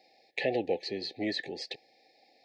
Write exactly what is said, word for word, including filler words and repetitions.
Candlebox's musical style.